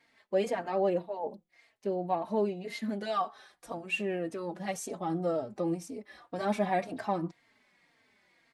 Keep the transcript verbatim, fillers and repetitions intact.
我一想到我以后就往后余生都要从事就我不太喜欢的东西，我当时还是挺抗拒。